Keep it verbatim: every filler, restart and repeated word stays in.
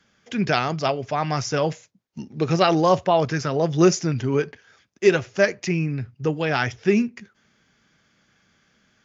oftentimes I will find myself, because I love politics, I love listening to it, it affecting the way I think,